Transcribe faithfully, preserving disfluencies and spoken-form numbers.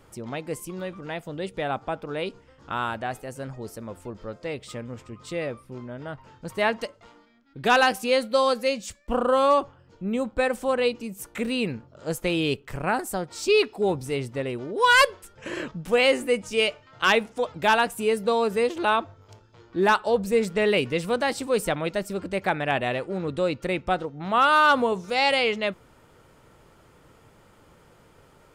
O mai găsim noi pe un iPhone doisprezece la patru lei? A, dar astea sunt huse, mă, full protection, nu știu ce, full, na, na. Ăsta e alte... Galaxy S douăzeci Pro New Perforated Screen. Ăsta e ecran sau ce cu optzeci de lei? What? Băieți, deci e iPhone... Galaxy S douăzeci la... La optzeci de lei. Deci vă dați și voi seama, uitați-vă câte camere are. Are unu, doi, trei, patru. Mamă, Vere, ești ne...